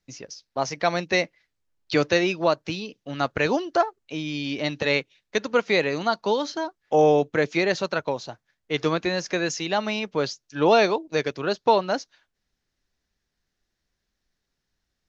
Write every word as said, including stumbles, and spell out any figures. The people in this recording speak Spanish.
Básicamente, yo te digo a ti una pregunta y entre, ¿qué tú prefieres? ¿Una cosa o prefieres otra cosa? Y tú me tienes que decir a mí, pues luego de que tú respondas,